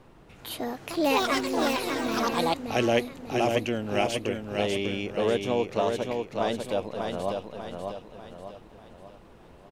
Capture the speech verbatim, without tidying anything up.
Chocolate. I like, I like lavender and raspberry. The original classic, mine's definitely vanilla.